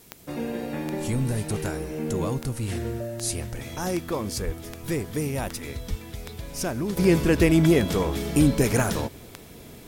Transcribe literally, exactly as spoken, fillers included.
Hyundai Total, tu auto bien, siempre. iConcept de B H. Salud y entretenimiento integrado.